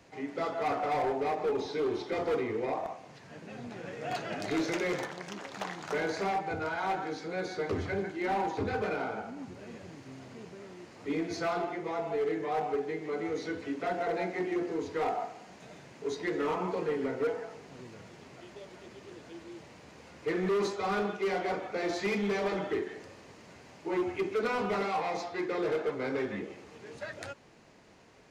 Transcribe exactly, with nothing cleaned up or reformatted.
फीता काटा होगा तो उससे उसका तो नहीं हुआ। जिसने पैसा बनाया, जिसने सैंक्शन किया, उसने बनाया। तीन साल के बाद मेरे बाद बिल्डिंग बनी, उसे फीता करने के लिए तो उसका उसके नाम तो नहीं लगे। हिंदुस्तान के अगर तहसील लेवल पे कोई इतना बड़ा हॉस्पिटल है तो मैंने दिया।